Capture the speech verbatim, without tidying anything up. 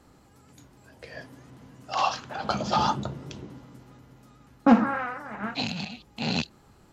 Okay. Oh, I've got a fart.